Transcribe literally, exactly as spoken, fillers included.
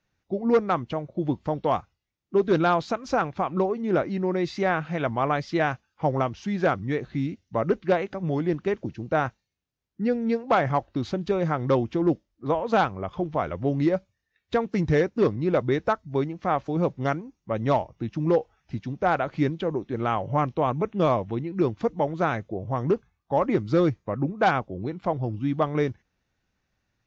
cũng luôn nằm trong khu vực phong tỏa. Đội tuyển Lào sẵn sàng phạm lỗi như là Indonesia hay là Malaysia, hòng làm suy giảm nhuệ khí và đứt gãy các mối liên kết của chúng ta. Nhưng những bài học từ sân chơi hàng đầu châu lục rõ ràng là không phải là vô nghĩa. Trong tình thế tưởng như là bế tắc với những pha phối hợp ngắn và nhỏ từ trung lộ thì chúng ta đã khiến cho đội tuyển Lào hoàn toàn bất ngờ với những đường phất bóng dài của Hoàng Đức có điểm rơi và đúng đà của Nguyễn Phong Hồng Duy băng lên.